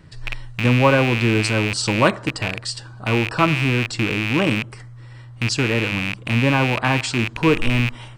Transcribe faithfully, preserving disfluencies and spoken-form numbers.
then what I will do is I will select the text, I will come here to a link, insert edit link, and then I will actually put in